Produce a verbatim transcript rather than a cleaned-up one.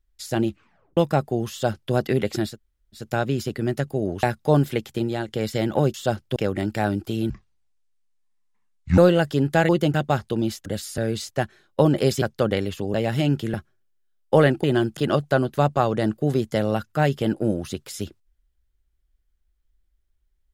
lokakuussa tuhatyhdeksänsataaviisikymmentäkuusi konfliktin jälkeiseen oikeudenkäyntiin. Joillakin tarkoiten tapahtumista on esiä todellisuutta ja henkilö. Olen kuitenkin ottanut vapauden kuvitella kaiken uusiksi.